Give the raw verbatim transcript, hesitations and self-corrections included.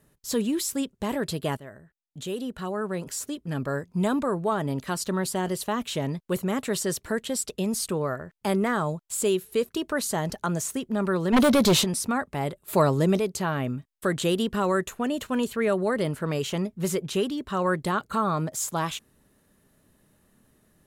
so you sleep better together. J D Power ranks Sleep Number number one in customer satisfaction with mattresses purchased in-store. And now, save fifty percent on the Sleep Number Limited Edition Smart Bed for a limited time. For J D Power twenty twenty-three award information, visit j d power dot com slash